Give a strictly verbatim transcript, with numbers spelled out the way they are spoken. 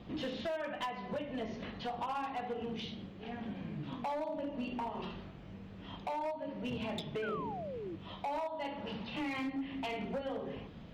to serve as witness to our evolution. All that we are, all that we have been, all that we can and will